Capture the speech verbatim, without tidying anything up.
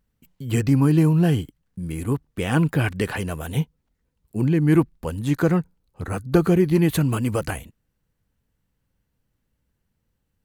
यदि मैले उनलाई मेरो प्यान कार्ड देखाइनँ भने उनले मेरो पञ्जीकरण रद्द गरिदिनेछन् भनी बताइन्।